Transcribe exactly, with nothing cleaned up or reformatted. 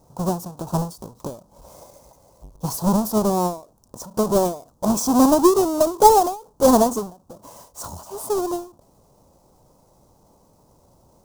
小林さんと話していて、いや、そろそろ外で美味しい生ビールに飲みたいよねって話になって、そうですよね。